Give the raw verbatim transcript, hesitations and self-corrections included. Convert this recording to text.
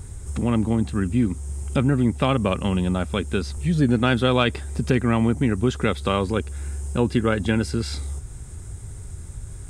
the one I'm going to review. I've never even thought about owning a knife like this. Usually the knives I like to take around with me are bushcraft styles like L T Wright Genesis